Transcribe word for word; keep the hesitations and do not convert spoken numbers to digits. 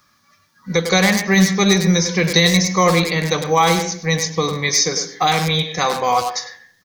The current principal is Mister Dennis Corey and the vice principal Missus Amy Talbot.